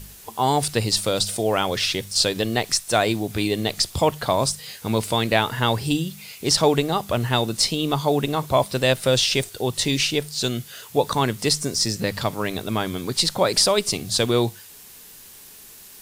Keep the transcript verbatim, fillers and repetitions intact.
after his first four-hour shift. So the next day will be the next podcast, and we'll find out how he is holding up and how the team are holding up after their first shift or two shifts, and what kind of distances they're covering at the moment, which is quite exciting. So we'll